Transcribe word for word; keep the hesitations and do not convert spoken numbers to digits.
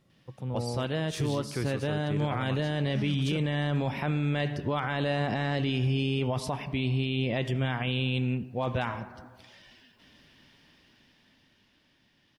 والصلاة والسلام على نبينا محمد وعلى آله وصحبه أجمعين وبعد.